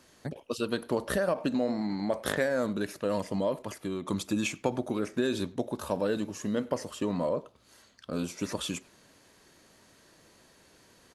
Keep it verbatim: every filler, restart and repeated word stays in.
J'avais pour très rapidement ma très humble expérience au Maroc parce que, comme je t'ai dit, je suis pas beaucoup resté, j'ai beaucoup travaillé, du coup, je suis même pas sorti au Maroc. Euh, je suis sorti